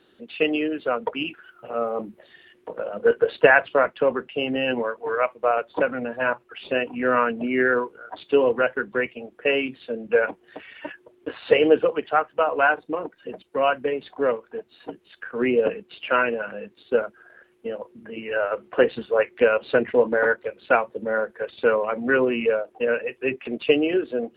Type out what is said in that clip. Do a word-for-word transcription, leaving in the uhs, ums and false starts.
continues on beef. Um, uh, the, the stats for October came in. We're, we're up about seven point five percent year on year, still a record-breaking pace. And uh, the same as what we talked about last month. It's broad-based growth. It's it's Korea. It's China. It's uh, you know the uh, places like uh, Central America and South America. So I'm really uh, you know it, it continues, and